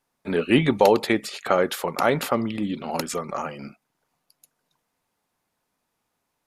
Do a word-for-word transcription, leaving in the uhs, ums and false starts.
eine rege Bautätigkeit von Einfamilienhäusern ein.